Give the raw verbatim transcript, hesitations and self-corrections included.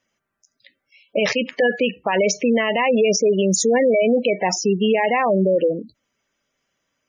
Egiptotik Palestinara ihes egin zuen lehenik eta Siriara ondoren.